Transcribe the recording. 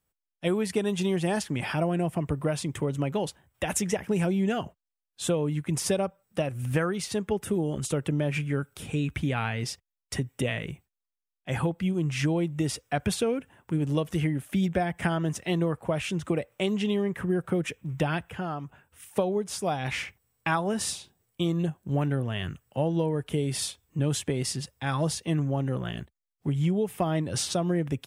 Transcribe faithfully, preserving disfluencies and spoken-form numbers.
I always get engineers asking me, how do I know if I'm progressing towards my goals? That's exactly how you know. So you can set up that very simple tool and start to measure your K P Is today. I hope you enjoyed this episode. We would love to hear your feedback, comments, and or questions. Go to engineeringcareercoach.com forward slash Alice in Wonderland. All lowercase, no spaces, Alice in Wonderland, where you will find a summary of the